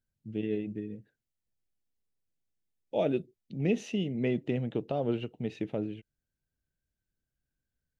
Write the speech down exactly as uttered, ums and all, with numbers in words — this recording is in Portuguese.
Ver aí de. Olha, nesse meio termo que eu tava, eu já comecei a fazer